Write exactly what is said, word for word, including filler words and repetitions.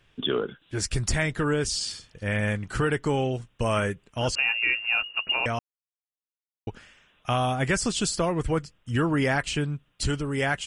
enjoyed it. Just cantankerous and critical, but also. Uh, I guess let's just start with what your reaction to the reaction